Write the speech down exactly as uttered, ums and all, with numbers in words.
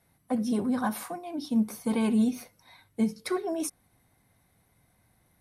ad d-yawi ɣef unamek n tetrarit d tulmis